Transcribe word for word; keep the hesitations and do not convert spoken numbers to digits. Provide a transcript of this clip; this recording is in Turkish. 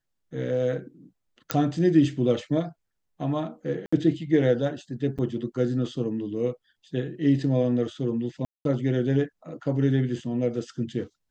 E, Kantine de hiç bulaşma. Ama e, öteki görevler işte depoculuk, gazino sorumluluğu, işte eğitim alanları sorumluluğu falan bu tarz görevleri kabul edebilirsin. Onlarda sıkıntı yok.